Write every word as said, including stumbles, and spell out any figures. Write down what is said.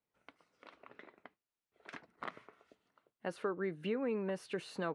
As for reviewing Mister Snow